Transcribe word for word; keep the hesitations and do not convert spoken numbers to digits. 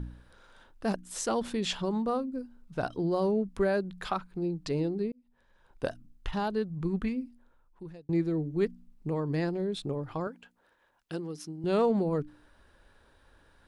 That selfish humbug, that low-bred cockney dandy, that padded booby who had neither wit nor manners nor heart, and was no more